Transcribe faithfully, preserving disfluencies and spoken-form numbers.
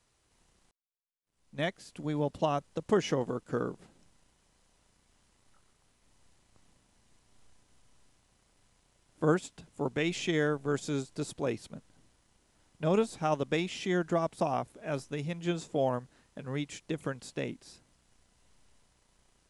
Next, we will plot the pushover curve. First, for base shear versus displacement. Notice how the base shear drops off as the hinges form and reach different states.